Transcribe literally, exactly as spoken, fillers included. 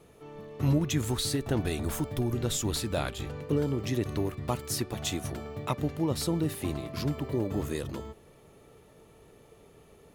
Mude você também o futuro da sua cidade. Plano Diretor Participativo. A população define junto com o governo.